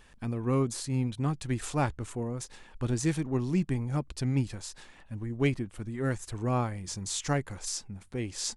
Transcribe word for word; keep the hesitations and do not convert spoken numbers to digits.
and the road seemed not to be flat before us, but as if it were leaping up to meet us, and we waited for the earth to rise and strike us in the face.